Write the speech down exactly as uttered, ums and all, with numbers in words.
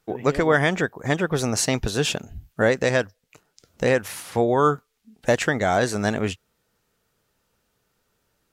Look at where Hendrick Hendrick was in the same position, right? They had they had four veteran guys, and then it was